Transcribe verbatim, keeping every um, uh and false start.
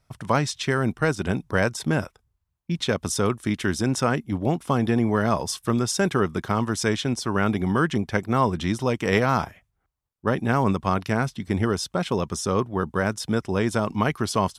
Vice Chair and President Brad Smith. Each episode features insight you won't find anywhere else from the center of the conversation surrounding emerging technologies like A I. Right now on the podcast, you can hear a special episode where Brad Smith lays out Microsoft's